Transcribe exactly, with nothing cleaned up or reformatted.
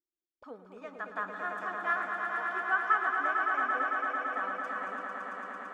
ถุงนี้ยังต่ำๆห้าช่างได้คิดว่าข้าหนักเล็กไม่เป็นหรือเจ้าชาย